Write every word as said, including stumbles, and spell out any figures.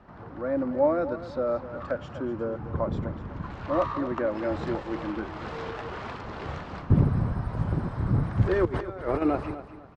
random wire that's uh, attached to the kite string. Alright, here we go, we're going to see what we can do. There we go, I don't know if you